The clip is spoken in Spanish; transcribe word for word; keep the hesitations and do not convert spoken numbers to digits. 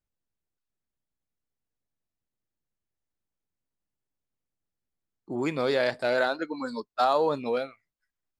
Uy, no, ya está grande, como en octavo, en noveno.